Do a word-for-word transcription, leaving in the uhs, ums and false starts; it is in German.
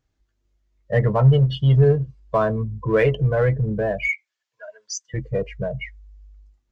Er gewann den Titel beim Great American Bash in einem Steel Cage Match.